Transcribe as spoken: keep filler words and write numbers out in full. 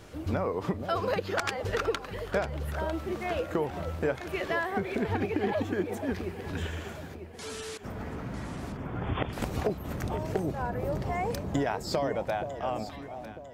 No. Oh my god. Yeah. It's um, pretty great. Cool. Yeah. Okay, uh, have, a, have a good night. oh. Oh, oh my god, are you okay? Yeah, sorry about that. Um,